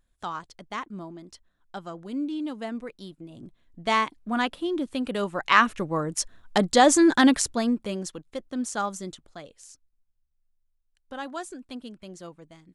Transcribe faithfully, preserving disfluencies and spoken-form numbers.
thought at that moment of a windy November evening that, when I came to think it over afterwards, a dozen unexplained things would fit themselves into place. But I wasn't thinking things over then.